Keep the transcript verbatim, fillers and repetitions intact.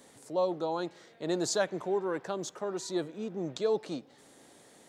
flow going. And in the second quarter, it comes courtesy of Eden Gilkey.